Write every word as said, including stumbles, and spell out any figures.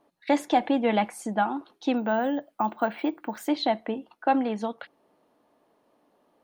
Rescapé de l'accident, Kimball en profite pour s'échapper, comme les autres prisonniers.